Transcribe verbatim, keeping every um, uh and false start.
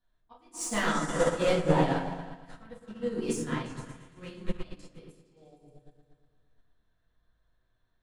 Of its sound, the air bladder, kind of glue is made.